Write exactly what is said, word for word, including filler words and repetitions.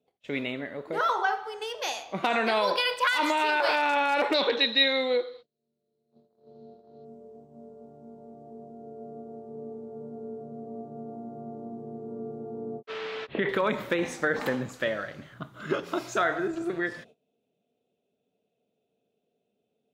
Should we name it real quick? No, why would we name it? I don't know. We'll get attached I'm, uh, to it. I don't know what to do. You're going face first in this bear right now. I'm sorry, but this is a weird...